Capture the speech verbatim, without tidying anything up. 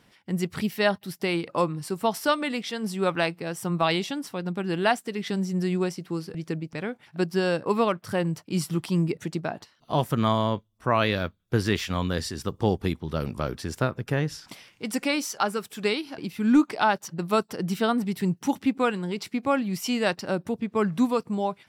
and they prefer to stay home. So for some elections, you have like uh, some variations. For example, the last elections in the U S, it was a little bit better, but the overall trend is looking pretty bad. Often our prior position on this is that poor people don't vote. Is that the case? It's the case as of today. If you look at the vote difference between poor people and rich people, you see that uh, poor people do vote more